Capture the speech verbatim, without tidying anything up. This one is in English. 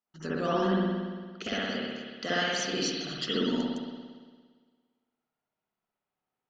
the Roman Catholic Diocese of Tulle.